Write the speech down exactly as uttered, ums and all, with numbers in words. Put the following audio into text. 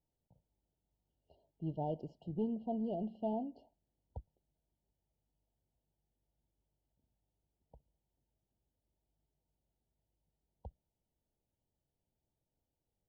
Wie weit ist Tübingen von hier entfernt?